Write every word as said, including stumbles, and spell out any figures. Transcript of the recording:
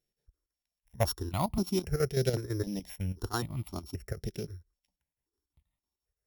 Was genau passiert, hört ihr dann in den nächsten dreiundzwanzig Kapiteln.